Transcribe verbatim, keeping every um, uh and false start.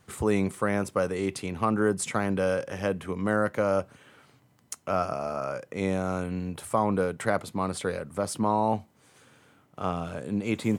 fleeing France by the eighteen hundreds, trying to head to America, uh, and found a Trappist monastery at Vestmalle. Uh, in eighteen